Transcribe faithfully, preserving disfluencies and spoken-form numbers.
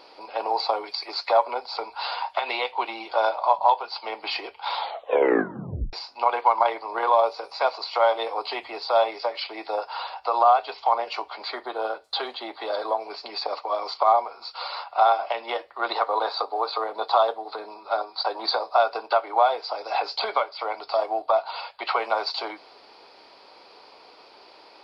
and, and also its, its governance and, and the equity uh, of its membership. Not everyone may even realise that South Australia, or G P S A, is actually the, the largest financial contributor to G P A, along with New South Wales farmers, uh, and yet really have a lesser voice around the table than, um, say, New South uh, than W A, say, that has two votes around the table, but between those two